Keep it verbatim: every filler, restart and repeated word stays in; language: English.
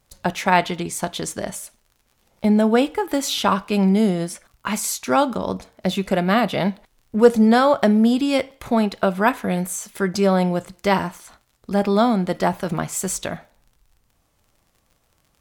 a tragedy such as this. In the wake of this shocking news, I struggled, as you could imagine, with no immediate point of reference for dealing with death, let alone the death of my sister.